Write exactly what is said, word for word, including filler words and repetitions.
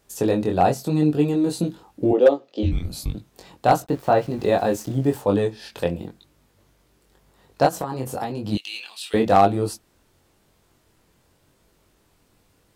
exzellente Leistungen bringen müssen oder gehen müssen. Das bezeichnet er als liebevolle Strenge. Das waren jetzt einige Ideen aus Ray Dalios